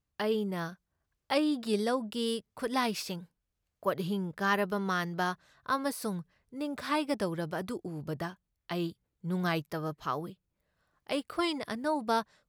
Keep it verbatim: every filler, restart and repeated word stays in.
ꯑꯩꯅ ꯑꯩꯒꯤ ꯂꯧꯒꯤ ꯈꯨꯠꯂꯥꯏꯁꯤꯡ ꯀꯣꯠꯍꯤꯡ ꯀꯥꯔꯕ ꯃꯥꯟꯕ ꯑꯃꯁꯨꯡ ꯅꯤꯡꯈꯥꯏꯒꯗꯧꯔꯕ ꯑꯗꯨ ꯎꯕꯗ ꯑꯩ ꯅꯨꯉꯉꯥꯏꯇꯕ ꯐꯥꯎꯏ ꯫ ꯑꯩꯈꯣꯏꯅ ꯑꯅꯧꯕ